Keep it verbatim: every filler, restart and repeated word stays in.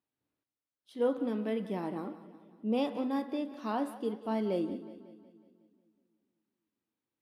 श्लोक नंबर ग्यारह। मैं उन्हां ते खास किरपा लई